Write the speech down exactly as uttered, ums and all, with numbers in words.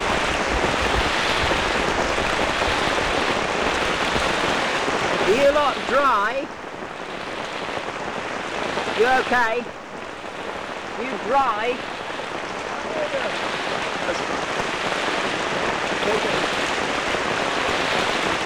Are you lot dry? You okay? You dry?